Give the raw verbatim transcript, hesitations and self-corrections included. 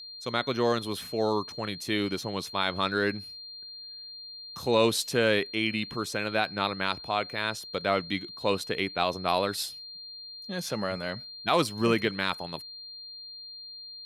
So Michael Jordan's was four twenty-two. This one was five hundred. Close to eighty percent of that, not a math podcast, but that would be close to eight thousand dollars. Yeah, somewhere in there. That was really good math on the